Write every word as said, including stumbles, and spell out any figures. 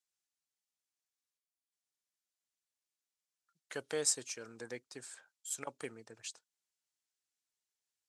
Köpeği seçiyorum. Dedektif Snoopy mi demiştim.